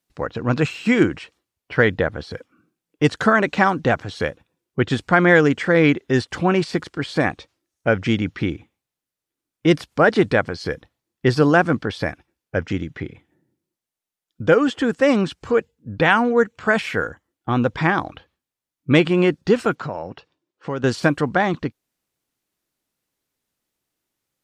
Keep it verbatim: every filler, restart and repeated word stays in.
exports. It runs a huge trade deficit. Its current account deficit, which is primarily trade, is twenty-six percent of G D P. Its budget deficit is eleven percent of G D P. Those two things put downward pressure on the pound, making it difficult for the central bank to